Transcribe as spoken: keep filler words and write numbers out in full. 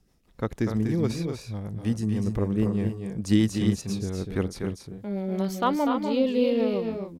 Как-то изменилось, изменилось видение, направление, деятельность операции? На самом деле